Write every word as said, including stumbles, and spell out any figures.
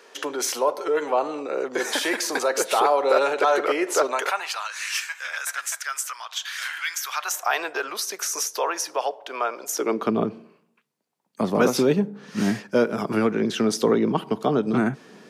Stunde Slot irgendwann äh, mir schickst und sagst, da oder da genau, geht's und dann kann ich da halt nicht. Ja, ist ganz, ganz dramatisch. Übrigens, du hattest eine der lustigsten Stories überhaupt in meinem Instagram-Kanal. Was war weißt das? du welche? Nee. Äh, haben wir heute übrigens schon eine Story gemacht? Noch gar nicht, ne? Nee.